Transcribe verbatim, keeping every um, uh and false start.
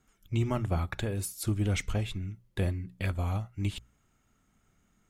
Niemand wagte es zu widersprechen, denn er war nicht